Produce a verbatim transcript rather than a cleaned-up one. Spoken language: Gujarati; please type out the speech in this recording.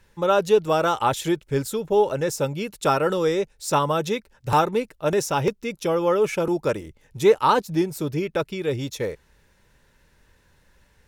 સામ્રાજ્ય દ્વારા આશ્રિત ફિલસૂફો અને સંગીતચારણોએ સામાજિક, ધાર્મિક અને સાહિત્યિક ચળવળો શરૂ કરી, જે આજ દિન સુધી ટકી રહી છે.